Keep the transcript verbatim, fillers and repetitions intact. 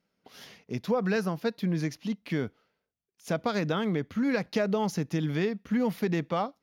Et toi, Blaise, en fait, tu nous expliques que ça paraît dingue, mais plus la cadence est élevée, plus on fait des pas,